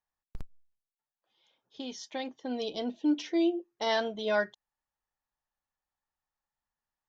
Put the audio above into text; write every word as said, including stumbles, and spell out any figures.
He strengthened the infantry and the artillery.